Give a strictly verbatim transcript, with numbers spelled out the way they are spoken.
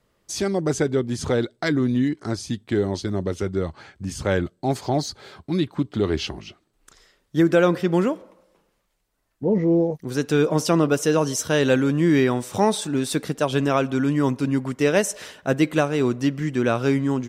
Ancien ambassadeur d'Israël à l'ONU ainsi qu'ancien ambassadeur d'Israël en France. On écoute leur échange. Yehuda Lankri, bonjour. Bonjour. Vous êtes ancien ambassadeur d'Israël à l'ONU et en France. Le secrétaire général de l'ONU, Antonio Guterres, a déclaré au début de la réunion du